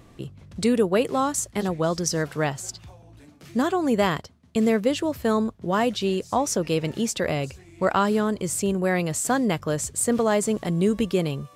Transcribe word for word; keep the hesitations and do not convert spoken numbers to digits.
due to weight loss and a well-deserved rest. Not only that, in their visual film, Y G also gave an Easter egg, where Ah Yeon is seen wearing a sun necklace symbolizing a new beginning.